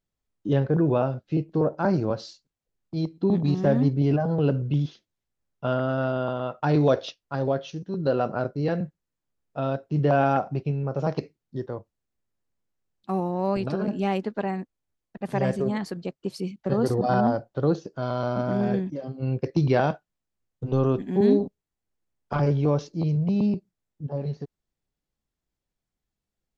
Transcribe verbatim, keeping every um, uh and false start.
Yang kedua, fitur iOS itu bisa Mm-mm. dibilang lebih eh, iWatch. iWatch itu dalam artian eh, tidak bikin mata sakit gitu. Oh, itu Karena ya itu pre- ya itu preferensinya subjektif sih. yang Terus, kedua. mm-mm. Terus eh, Mm-mm. yang ketiga, menurutku Mm-mm. iOS ini dari